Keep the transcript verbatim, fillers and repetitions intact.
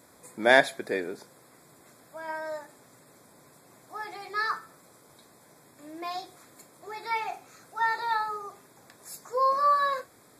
Mashed potatoes. Well, would it not make, would it, would it score